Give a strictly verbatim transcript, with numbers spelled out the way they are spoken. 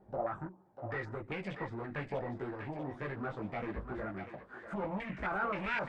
trabajo. Desde que eres presidenta y cuarenta y dos mil mujeres más en paro y después de la mejor. cien mil parados más.